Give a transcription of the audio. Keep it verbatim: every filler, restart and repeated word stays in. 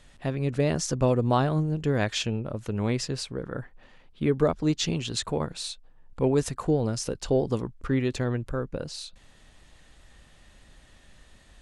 Having advanced about a mile in the direction of the Nueces River, he abruptly changed his course, but with a coolness that told of a predetermined purpose.